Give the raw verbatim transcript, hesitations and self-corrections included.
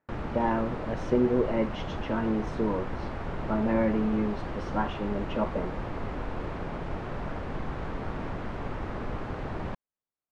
Dao are single-edged Chinese swords, primarily used for slashing and chopping.